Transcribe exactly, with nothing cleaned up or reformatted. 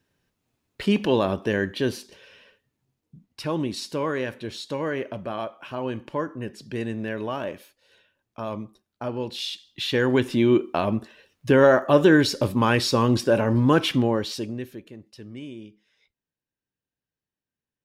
people out there just tell me story after story about how important it's been in their life. Um, I will sh- share with you, um, there are others of my songs that are much more significant to me